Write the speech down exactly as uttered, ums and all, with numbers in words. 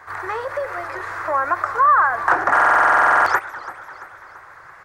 Maybe we could form a club.